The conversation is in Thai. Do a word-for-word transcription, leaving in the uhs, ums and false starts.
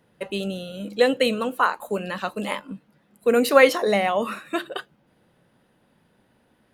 ปีนี้เรื่องธีมต้องฝากคุณนะคะคุณแอม คุณต้องช่วยฉันแล้ว